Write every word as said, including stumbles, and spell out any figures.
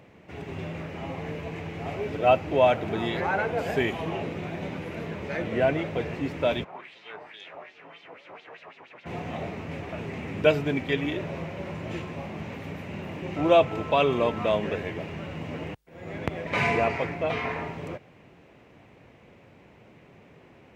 रात को आठ बजे से यानी पच्चीस तारीख को दस दिन के लिए पूरा भोपाल लॉकडाउन रहेगा। व्यापकता